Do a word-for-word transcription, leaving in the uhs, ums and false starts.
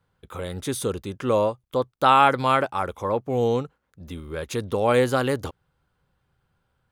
मेखळ्यांचे सर्तींतलो तो ताड माड आडखळो पळोवन दिव्याचे दोळे जाले धवळशे.